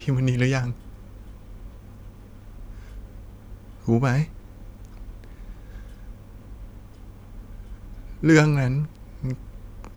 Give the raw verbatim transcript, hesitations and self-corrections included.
พี่มันนี่หรือยังรู้ไหมเรื่องนั้น